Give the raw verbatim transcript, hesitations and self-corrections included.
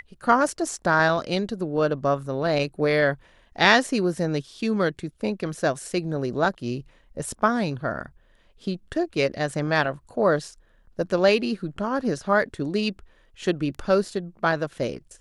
He crossed a stile into the wood above the lake where, as he was in the humor to think himself signally lucky, espying her, he took it as a matter of course that the lady who taught his heart to leap should be posted by the fates.